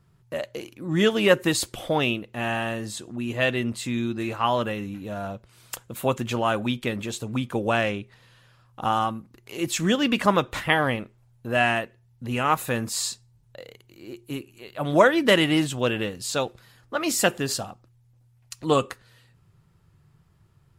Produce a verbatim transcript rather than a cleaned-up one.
really at this point, as we head into the holiday, uh, the fourth of July weekend, just a week away, um, it's really become apparent that the offense, it, it, I'm worried that it is what it is. So let me set this up. Look,